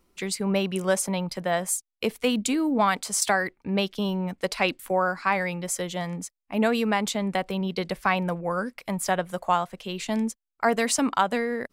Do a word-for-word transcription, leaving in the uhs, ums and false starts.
who may be listening to this, if they do want to start making the type four hiring decisions, I know you mentioned that they need to define the work instead of the qualifications. Are there some other